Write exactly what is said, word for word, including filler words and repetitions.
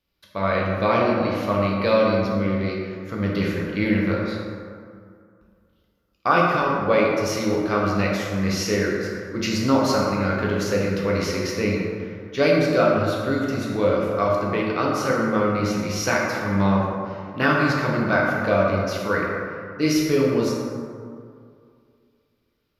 by a violently funny Guardians movie from a different universe. I can't wait to see what comes next from this series, which is not something I could have said in twenty sixteen. James Gunn has proved his worth after being unceremoniously sacked from Marvel. Now he's coming back for Guardians three. This film was